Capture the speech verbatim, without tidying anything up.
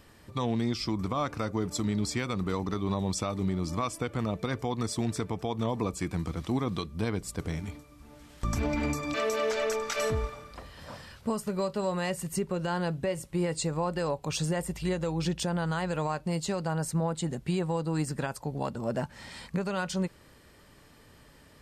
No u Nišu dva, Kragujevcu minus jedan, Beogradu, Novom Sadu minus dva stepena, prepodne sunce, popodne oblaci, temperatura do devet stepeni. Posle gotovo mesec i po dana bez pijaće vode, oko šezdeset hiljada Užičana najverovatnije će od danas moći da pije vodu iz gradskog vodovoda. Gradonačelnik